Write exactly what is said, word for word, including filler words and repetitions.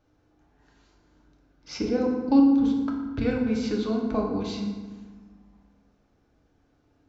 сериал отпуск первый сезон по восемь